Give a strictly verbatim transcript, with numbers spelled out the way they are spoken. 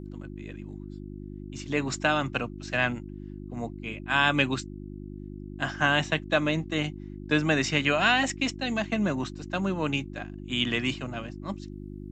cuando me pedía dibujos. Y sí le gustaban, pero pues eran como que, ah, me gusta. Ajá, exactamente. Entonces me decía yo, ah, es que esta imagen me gustó, está muy bonita. Y le dije una vez, no, pues